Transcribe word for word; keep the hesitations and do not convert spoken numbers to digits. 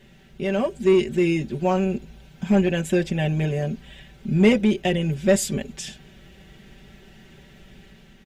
You know, the, the one hundred thirty-nine million may be an investment